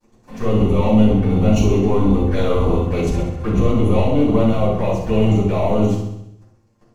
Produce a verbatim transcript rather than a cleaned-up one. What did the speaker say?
drug development and eventually organ repair or replacement. For drug development, right now it costs billions of dollars